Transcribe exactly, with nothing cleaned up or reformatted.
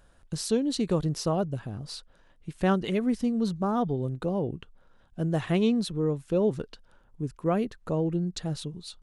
As soon as he got inside the house, he found everything was marble and gold, and the hangings were of velvet with great golden tassels.